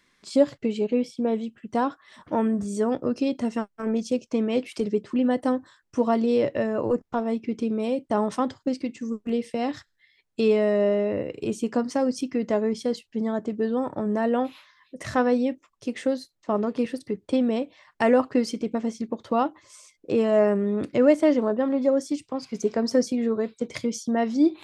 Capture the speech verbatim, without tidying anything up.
dire que j'ai réussi ma vie plus tard en me disant, ok, tu as fait un métier que tu aimais, tu t'es levé tous les matins pour aller euh, au travail que tu aimais, tu as enfin trouvé ce que tu voulais faire. Et, euh, et c'est comme ça aussi que tu as réussi à subvenir à tes besoins en allant travailler pour quelque chose, enfin, dans quelque chose que tu aimais, alors que c'était pas facile pour toi. Et, euh, et ouais, ça, j'aimerais bien me le dire aussi. Je pense que c'est comme ça aussi que j'aurais peut-être réussi ma vie.